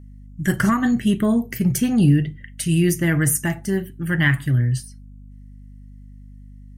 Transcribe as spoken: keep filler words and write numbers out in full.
The common people continued to use their respective vernaculars.